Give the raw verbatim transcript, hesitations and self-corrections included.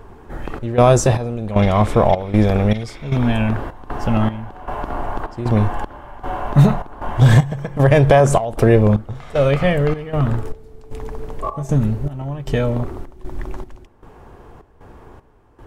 You realize it hasn't been going off for all of these enemies? It doesn't matter. It's annoying. Excuse me. Ran past all three of them. So like, hey, where are they going? Listen, I don't want to kill.